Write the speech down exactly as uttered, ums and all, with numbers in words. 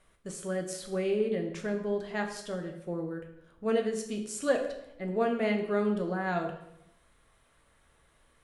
The sled swayed and trembled, half started forward. One of his feet slipped, and one man groaned aloud.